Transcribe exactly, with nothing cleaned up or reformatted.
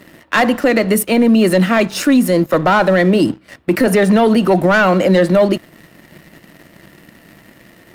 I declare that this enemy is in high treason for bothering me because there's no legal ground and there's no legal